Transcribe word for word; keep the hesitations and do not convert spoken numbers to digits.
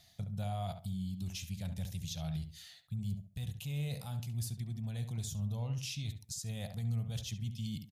dai dolcificanti artificiali. Quindi perché anche questo tipo di molecole sono dolci e se vengono percepiti